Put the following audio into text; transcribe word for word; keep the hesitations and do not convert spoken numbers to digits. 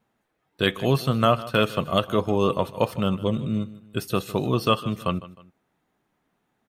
Der große Nachteil von Alkohol auf offenen Wunden ist das Verursachen von